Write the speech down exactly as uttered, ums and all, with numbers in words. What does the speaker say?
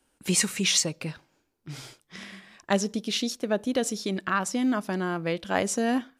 Wieso Fischsäcke? Also die Geschichte war die, dass ich in Asien auf einer Weltreise